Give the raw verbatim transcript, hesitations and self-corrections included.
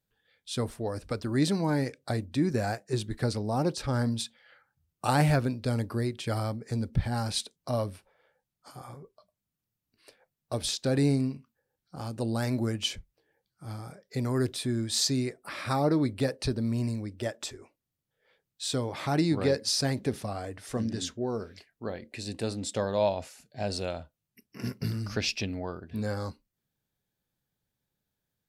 so forth. But the reason why I do that is because a lot of times I haven't done a great job in the past of uh, of studying uh, the language uh, in order to see how do we get to the meaning we get to. So how do you right. get sanctified from mm-hmm. this word? Right, because it doesn't start off as a Christian word. No.